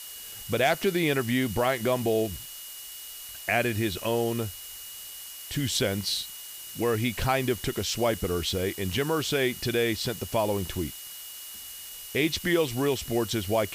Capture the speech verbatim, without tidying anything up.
But after the interview, Bryant Gumbel added his own two cents where he kind of took a swipe at Irsay. And Jim Irsay today sent the following tweet. H B O's Real Sports is why